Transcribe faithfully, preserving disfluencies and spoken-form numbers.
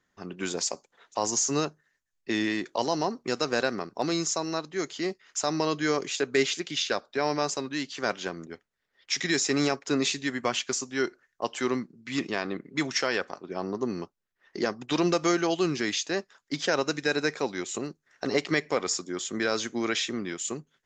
Hani düz hesap. Fazlasını e, alamam ya da veremem. Ama insanlar diyor ki sen bana diyor işte beşlik iş yap diyor ama ben sana diyor iki vereceğim diyor. Çünkü diyor senin yaptığın işi diyor bir başkası diyor atıyorum bir yani bir buçuğa yapar diyor, anladın mı? Ya bu durumda böyle olunca işte iki arada bir derede kalıyorsun. Hani ekmek parası diyorsun, birazcık uğraşayım diyorsun.